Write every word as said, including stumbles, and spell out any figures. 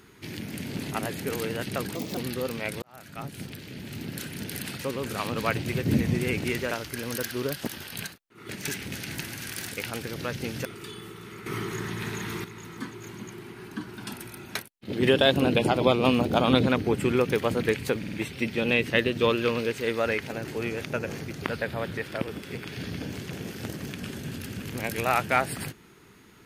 আর আজকের ওয়েদারটাও খুব সুন্দর, মেঘলা আকাশ। চলো গ্রামের বাড়ির দিকে ধীরে ধীরে এগিয়ে যাওয়া কিলোমিটার দূরে, এখান থেকে প্রায় তিন চার। ভিডিওটা এখানে দেখাতে পারলাম না কারণ এখানে প্রচুর লোক এপাশে দেখছে, বৃষ্টির জন্য এই সাইডে জল জমে গেছে। এবার এখানে পরিবেশটা কিছুটা দেখাবার চেষ্টা করছি, মেঘলা আকাশ।